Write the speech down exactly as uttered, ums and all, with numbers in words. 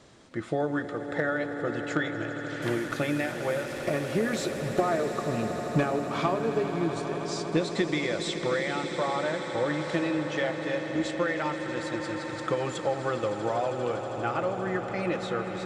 Before we prepare it for the treatment, we clean that with. And here's BioClean. Now, how do they use this? This could be a spray-on product, or you can inject it. We spray it on for this instance. It goes over the raw wood, not over your painted surface.